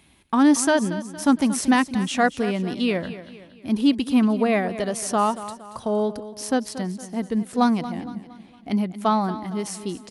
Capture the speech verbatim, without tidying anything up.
On a sudden, something smacked him sharply in the ear, and he became aware that a soft, cold substance had been flung at him and had fallen at his feet.